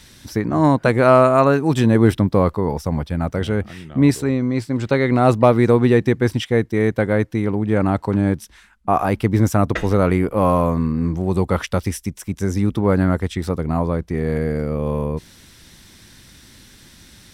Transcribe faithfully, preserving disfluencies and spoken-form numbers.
Si, no, tak ale určite nebudeš v tomto ako osamotená, takže myslím, myslím, že tak, jak nás baví robiť aj tie pesničky, aj tie, tak aj tí ľudia nakoniec, a aj keby sme sa na to pozerali um, v úvodzovkách štatisticky cez YouTube a neviem aké čísla, tak naozaj tie uh,